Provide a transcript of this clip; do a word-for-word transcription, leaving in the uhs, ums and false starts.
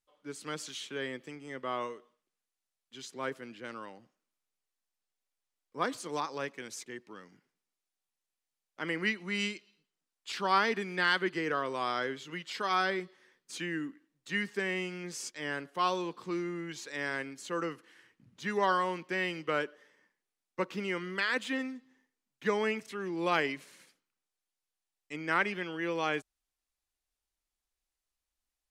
this message today and thinking about just life in general, life's a lot like an escape room. I mean, we we try to navigate our lives. We try to do things and follow the clues and sort of do our own thing, but but can you imagine going through life and not even realize